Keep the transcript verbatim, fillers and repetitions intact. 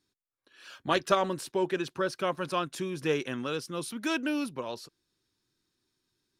Mike Tomlin spoke at his press conference on Tuesday and let us know some good news, but also